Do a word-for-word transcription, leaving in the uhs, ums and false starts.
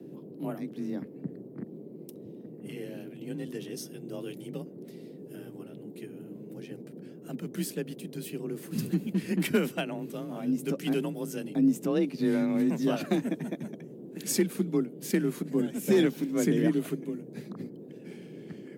Voilà. Avec plaisir. Et euh, Lionel Dagès, d'ordre libre. Euh, voilà, donc euh, moi j'ai un peu, un peu plus l'habitude de suivre le foot que Valentin un histo- depuis un, de nombreuses années. Un historique, j'ai envie de dire. C'est le football, c'est le football. C'est le football. C'est lui le football.